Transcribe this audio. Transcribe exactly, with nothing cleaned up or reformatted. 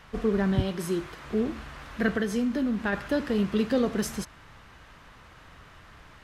El programa Èxit u representen un pacte que implica la prestació